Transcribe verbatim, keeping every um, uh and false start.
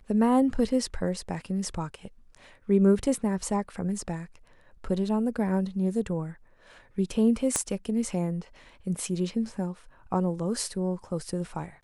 The man put his purse back in his pocket, removed his knapsack from his back, put it on the ground near the door, retained his stick in his hand, and seated himself on a low stool close to the fire.